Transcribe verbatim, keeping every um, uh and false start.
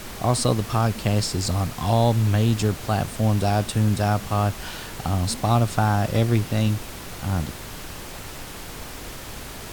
Also, the podcast is on all major platforms, iTunes, iPod, uh, Spotify, everything. Uh,